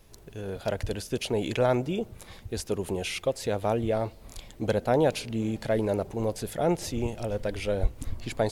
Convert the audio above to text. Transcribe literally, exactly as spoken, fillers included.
charakterystycznej Irlandii. Jest to również Szkocja, Walia, Bretania, czyli kraina na północy Francji, ale także hiszpańska